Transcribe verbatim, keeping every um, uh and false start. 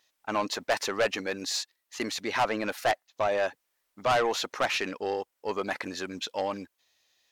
and onto better regimens seems to be having an effect via viral suppression or other mechanisms on